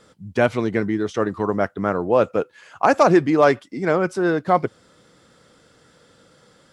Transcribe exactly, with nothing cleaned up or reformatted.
definitely going to be their starting quarterback no matter what. But I thought he'd be like, you know, it's a competition.